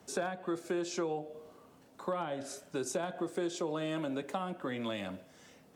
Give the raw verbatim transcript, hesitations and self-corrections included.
sacrificial Christ, the sacrificial lamb and the conquering lamb.